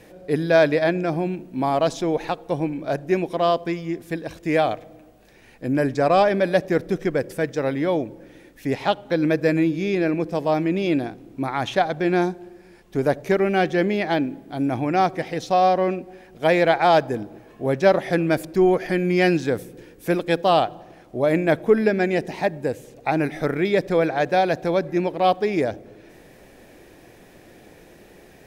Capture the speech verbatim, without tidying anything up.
إلا لأنهم مارسوا حقهم الديمقراطي في الاختيار. إن الجرائم التي ارتكبت فجر اليوم في حق المدنيين المتضامنين مع شعبنا تذكرنا جميعاً أن هناك حصار غير عادل وجرح مفتوح ينزف في القطاع، وإن كل من يتحدث عن الحرية والعدالة والديمقراطية